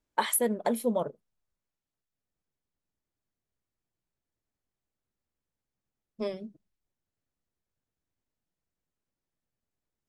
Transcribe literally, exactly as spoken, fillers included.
احسن الف مره. مم.